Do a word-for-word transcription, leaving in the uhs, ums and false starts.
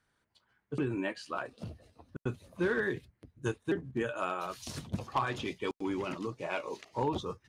Let's go to the next slide. The third, the third uh, project that we want to look at, or proposal,